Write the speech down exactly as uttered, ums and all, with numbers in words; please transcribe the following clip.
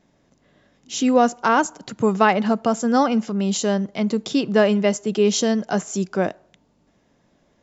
She was asked to provide her personal information and to keep the investigation a secret